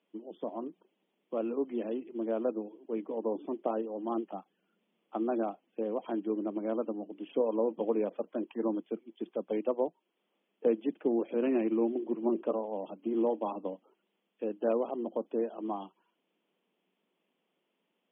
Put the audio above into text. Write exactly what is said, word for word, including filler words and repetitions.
u socon waa la og yahay magaaladu way go'doonsan tahay oo maanta annaga waxaan joognaa magaalada Muqdisho oo laba boqol iyo afartan kiiloomitir u jirta Baydhabo jidka uu xiran yahay looma gurman karo oo hadii loo baahdo daawo ha noqotay ama